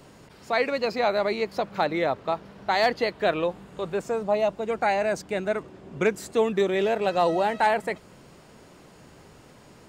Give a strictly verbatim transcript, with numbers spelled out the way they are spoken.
Side में जैसे आता है भाई एक सब खाली है आपका। टायर चेक कर लो तो दिस इज भाई आपका जो टायर है इसके अंदर ब्रिजस्टोन ड्यूरेलर लगा हुआ है। टायर से